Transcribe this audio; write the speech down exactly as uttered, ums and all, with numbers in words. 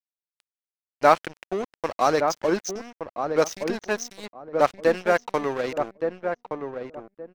Nach dem Tod von Alex Olson übersiedelte sie nach Denver, Colorado.